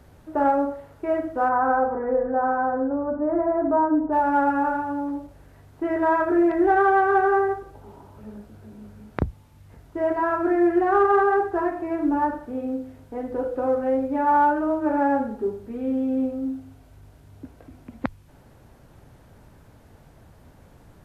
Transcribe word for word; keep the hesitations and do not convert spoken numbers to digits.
Tau che s'apre la luce banta, se la brilla, se la brillata che matti e tutto veglialo gran tupì.